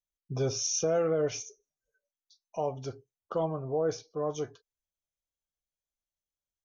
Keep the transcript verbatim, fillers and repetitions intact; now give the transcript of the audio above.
The servers of the Common Voice project